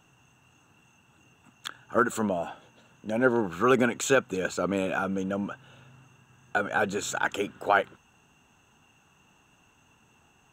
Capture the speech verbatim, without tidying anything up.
heard it from a, I never was really going to accept this. I mean, I mean, I'm, I mean, I just, I can't quite